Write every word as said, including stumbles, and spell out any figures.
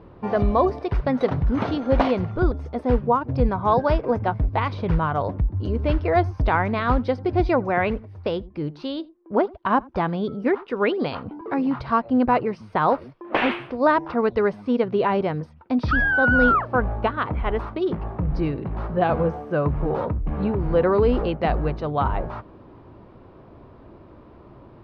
the most expensive Gucci hoodie and boots as I walked in the hallway like a fashion model. You think you're a star now just because you're wearing fake Gucci? Wake up, dummy. You're dreaming. Are you talking about yourself? I slapped her with the receipt of the items, and she suddenly forgot how to speak. Dude, that was so cool. You literally ate that witch alive.